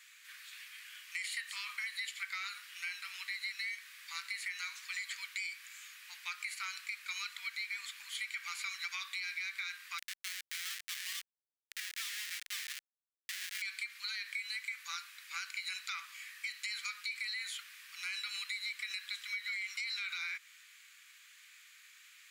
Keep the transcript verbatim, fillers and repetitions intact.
निश्चित तौर पर जिस प्रकार नरेंद्र मोदी जी ने भारतीय सेना को खुली छूट दी और पाकिस्तान की कमर तोड़ दी गई, उसको उसी के भाषा में जवाब दिया गया कि पूरा यकीन है कि भारत भारत की जनता इस देशभक्ति के लिए नरेंद्र मोदी जी के नेतृत्व में जो एनडीए लड़ रहा है